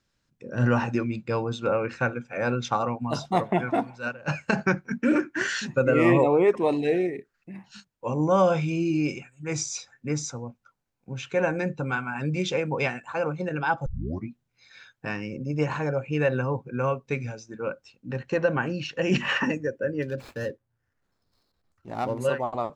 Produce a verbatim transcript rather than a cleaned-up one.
الواحد يقوم يتجوز بقى ويخلف عيال شعرهم اصفر وعيونهم زرق. بدل ما ايه هو. نويت ولا ايه؟ والله يعني لسه لسه برضه. المشكلة إن أنت ما, ما عنديش أي م... يعني الحاجة الوحيدة اللي معايا باسبوري. يعني دي دي الحاجة الوحيدة اللي هو اللي هو بتجهز دلوقتي، غير كده معيش أي حاجة تانية غير تاني. يا عم والله. صعب على